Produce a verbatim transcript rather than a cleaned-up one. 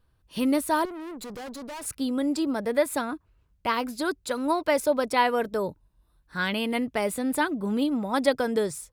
हिन साल जुदा-जुदा स्कीमुनि जी मदद सां टैक्स जो चङो पैसो बचाए वरितो। हाणे इन्हनि पैसनि सां घुमी मौज कंदुसि।